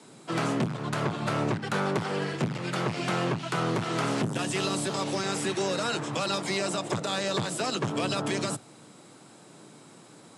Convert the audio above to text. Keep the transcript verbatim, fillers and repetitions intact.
Tá de lance, maconha segurando, vai na via, safada relaxando, vai na pega.